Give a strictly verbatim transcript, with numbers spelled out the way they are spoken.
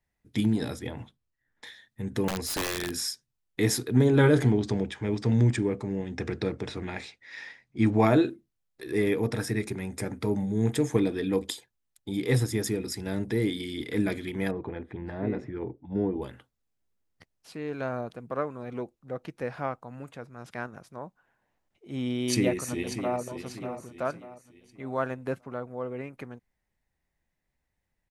tímidas, digamos. Entonces, es, me- la verdad es que me gustó mucho, me gustó mucho igual como interpretó el personaje. Igual, eh, otra serie que me encantó mucho fue la de Loki. Y esa sí ha sido alucinante y el lagrimeado con el final ha Sí, sido muy bueno. sí, la temporada uno de Lo- Loki te dejaba con muchas más ganas, ¿no? Y ya Sí, con la sí, temporada dos ha sido brutal. Igual en Deadpool and Wolverine, que me